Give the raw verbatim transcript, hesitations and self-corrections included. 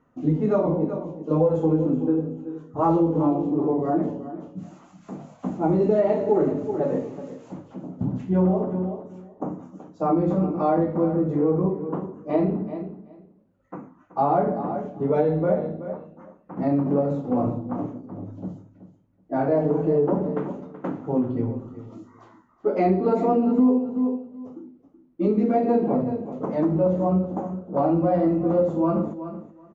लिखित লগতে সলিউশন ভালো উদাহরণ লবৰ কাৰণে আমি যেতিয়া এড কৰিম ইয়াতে কি হ'ব summation r equal to zero to n r divided by n plus one ইয়াতে আহিব কি হ'ব whole cube so n plus one to independent হয় n plus one one by n plus one